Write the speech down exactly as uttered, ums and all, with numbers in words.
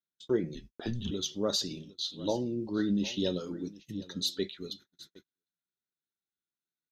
Spring in pendulous racemes, long greenish yellow with inconspicuous.